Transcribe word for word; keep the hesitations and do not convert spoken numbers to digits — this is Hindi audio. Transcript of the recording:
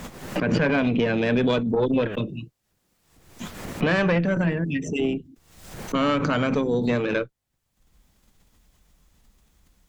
अच्छा काम किया, मैं भी बहुत बोर हो रहा था। मैं बैठा था यार ऐसे ही। हाँ, खाना तो हो गया मेरा।